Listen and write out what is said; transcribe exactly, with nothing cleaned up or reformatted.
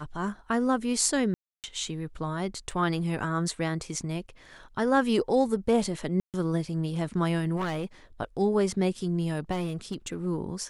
Papa, I love you so much, she replied, twining her arms round his neck. I love you all the better for never letting me have my own way, but always making me obey and keep to rules.